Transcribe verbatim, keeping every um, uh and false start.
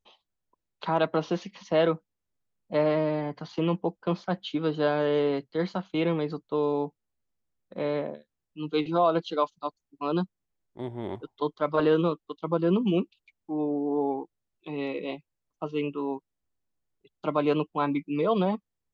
Cara, pra ser sincero, é, tá sendo um pouco cansativa. Já é terça-feira, mas eu tô. é, não vejo a hora de chegar ao final de semana. Uhum. Eu tô trabalhando, tô trabalhando muito, tipo, é, fazendo, trabalhando com um amigo meu, né?